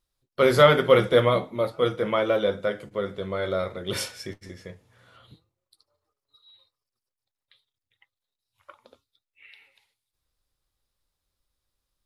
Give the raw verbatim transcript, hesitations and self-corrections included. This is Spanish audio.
Precisamente por el tema, más por el tema de la lealtad que por el tema de las reglas. Sí, sí, sí.